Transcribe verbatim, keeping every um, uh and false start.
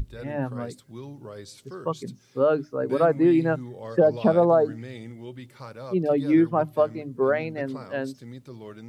dead damn, in Christ like, will rise first. Fucking sucks. Like, then what I do, you know, should I try to like, will be caught up you know, use my fucking brain and and to meet the Lord in